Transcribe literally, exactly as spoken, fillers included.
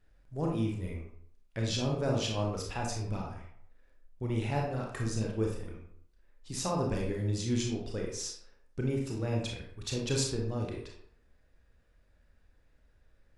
One evening, as Jean Valjean was passing by, when he had not Cosette with him, he saw the beggar in his usual place, beneath the lantern which had just been lighted.